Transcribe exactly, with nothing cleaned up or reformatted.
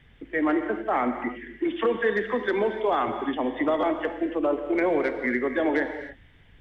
I manifestanti, il fronte degli scontri è molto ampio, diciamo, si va avanti appunto da alcune ore, perché ricordiamo che